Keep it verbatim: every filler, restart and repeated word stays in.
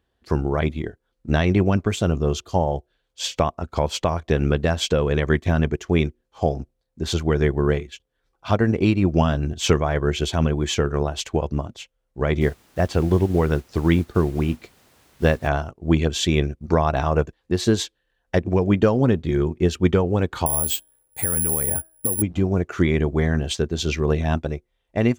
from right here. ninety-one percent of those call, Stock, call Stockton, Modesto, and every town in between home. This is where they were raised. one hundred eighty-one survivors is how many we've served in the last twelve months, right here. That's a little more than three per week that uh, we have seen brought out of it. This is, what we don't want to do is we don't want to cause paranoia, but we do want to create awareness that this is really happening. And if